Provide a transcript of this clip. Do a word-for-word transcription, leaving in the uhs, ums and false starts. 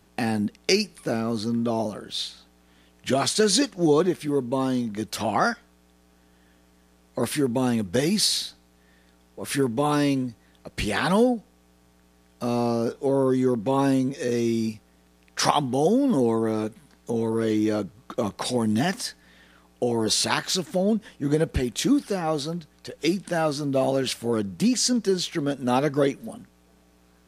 eight thousand dollars, just as it would if you were buying a guitar, or if you're buying a bass, or if you're buying a piano, uh, or you're buying a trombone, or a or a, a, a cornet, or a saxophone. You're going to pay two thousand to eight thousand dollars for a decent instrument, not a great one.